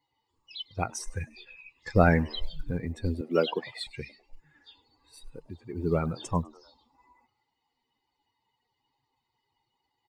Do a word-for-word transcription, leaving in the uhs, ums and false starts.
That's the claim uh, in terms of local history. So it was around that time.